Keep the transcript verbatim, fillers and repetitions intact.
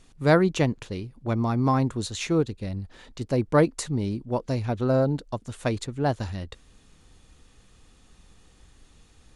Very gently, when my mind was assured again, did they break to me what they had learned of the fate of Leatherhead.